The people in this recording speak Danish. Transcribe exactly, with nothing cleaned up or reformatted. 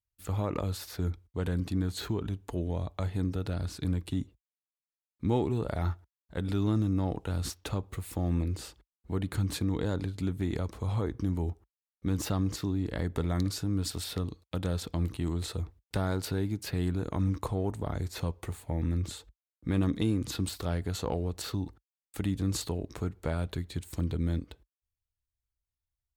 forholder os til, hvordan de naturligt bruger og henter deres energi. Målet er, at lederne når deres top performance, hvor de kontinuerligt leverer på højt niveau, men samtidig er i balance med sig selv og deres omgivelser. Der er altså ikke tale om en kortvarig top performance, men om en, som strækker sig over tid, fordi den står på et bæredygtigt fundament.